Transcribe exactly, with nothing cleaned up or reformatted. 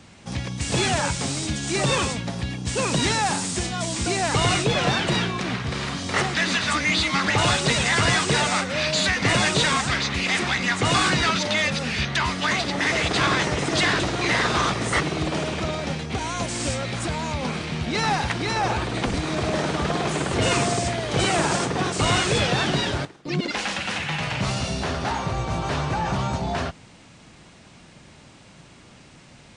Yeah! Yeah! Yeah! Yeah! Oh, yeah! This is Onishima requesting aerial cover. Send in the choppers, and when you find those kids, don't waste any time. Just nail them. Yeah! Yeah! Yeah! Oh, yeah!